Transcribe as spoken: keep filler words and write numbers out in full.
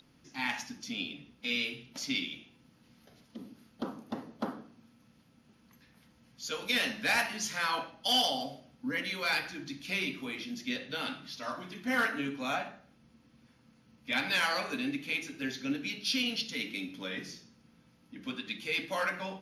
Astatine, A T. So again, that is how all radioactive decay equations get done. You start with your parent nuclide, got an arrow that indicates that there's going to be a change taking place. You put the decay particle